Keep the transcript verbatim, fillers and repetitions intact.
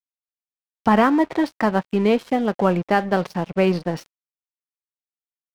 Paràmetres que defineixen la qualitat dels serveis destí.